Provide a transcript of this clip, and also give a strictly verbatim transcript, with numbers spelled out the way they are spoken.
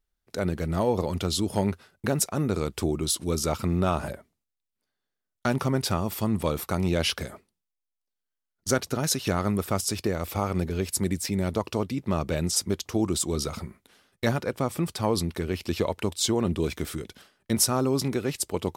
eine genauere Untersuchung ganz andere Todesursachen nahe. Ein Kommentar von Wolfgang Jeschke. Seit dreißig Jahren befasst sich der erfahrene Gerichtsmediziner Doktor Dietmar Benz mit Todesursachen. Er hat etwa fünftausend gerichtliche Obduktionen durchgeführt. In zahllosen Gerichtsprotokollen